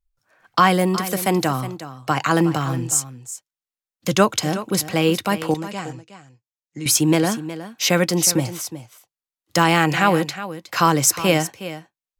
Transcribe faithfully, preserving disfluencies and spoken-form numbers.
Island of the Fendar by Alan Barnes. The Doctor was played by Paul McGann. Lucy Miller, Sheridan Smith. Diane Howard, Carlis Peer.